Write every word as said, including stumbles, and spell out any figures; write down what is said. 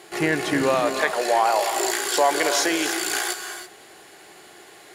tend to uh, take a while. So I'm gonna see